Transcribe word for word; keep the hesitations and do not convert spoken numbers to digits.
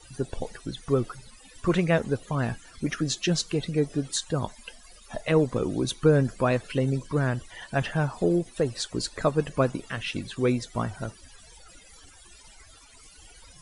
The pot was broken, putting out the fire, which was just getting a good start. Her elbow was burned by a flaming brand, and her whole face was covered by the ashes raised by her.